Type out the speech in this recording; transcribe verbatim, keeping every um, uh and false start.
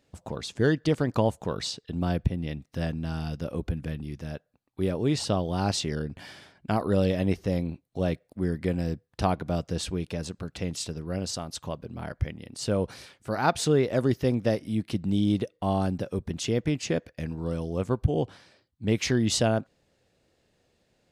golf course. Very different golf course, in my opinion, than uh, the open venue that we at least saw last year, and not really anything like we're going to talk about this week as it pertains to the Renaissance Club, in my opinion. So for absolutely everything that you could need on the Open Championship and Royal Liverpool, make sure you sign up